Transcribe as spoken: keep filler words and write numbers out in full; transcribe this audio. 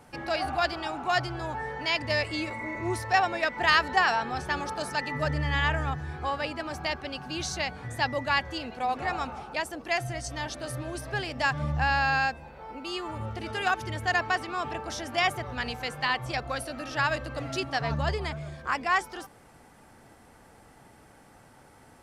To iz godine u godinu negde i uspevamo i opravdavamo, samo što svake godine naravno idemo stepenik više sa bogatijim programom. Ja sam presrećna što smo uspeli da mi u teritoriji opštine Stara Pazova imamo preko šezdeset manifestacija koje se održavaju tokom čitave godine, a gastro